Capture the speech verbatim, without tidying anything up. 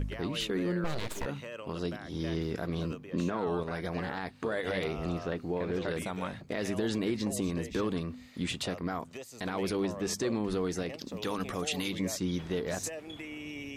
Are you sure you want to buy extra? I was like, yeah, I mean, no, like, I want to act right, right. And he's like, well, there's a, yeah, like, there's an agency in this building. You should check them out. And I was always, the stigma was always like, don't approach an agency. That's